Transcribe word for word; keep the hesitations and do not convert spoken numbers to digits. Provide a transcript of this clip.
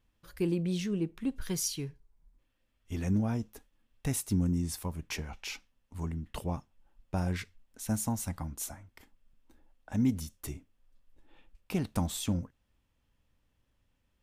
que les bijoux les plus précieux. Ellen White, Testimonies for the Church, volume trois, page cinq cent cinquante-cinq. À méditer. Quelle tension!